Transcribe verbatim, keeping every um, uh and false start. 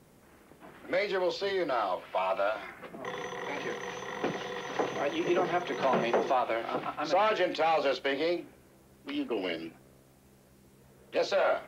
Major will see you now, Father. Oh, thank you. All right, you, you don't have to call me Father. I, I'm Sergeant a... Towser speaking. Will you go in? Yes, sir.